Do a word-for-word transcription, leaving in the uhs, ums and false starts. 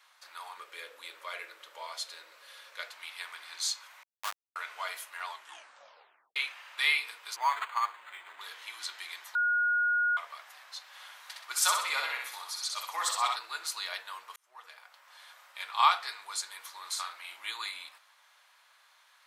to know him a bit. We invited him to Boston, got to meet him and his partner and wife, Marilyn. They, they as long as Tom continued to live, he was a big influence about things. But some of the other influences, of course, Ogden Lindsley I'd known before that. And Ogden was an influence on me, really.